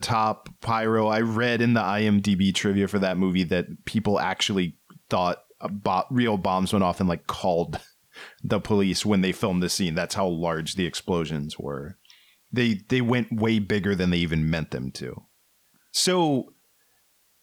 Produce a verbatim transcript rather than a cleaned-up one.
top pyro. I read in the I M D B trivia for that movie that people actually thought bo- real bombs went off and like called the police when they filmed the scene. That's how large the explosions were. They they went way bigger than they even meant them to. So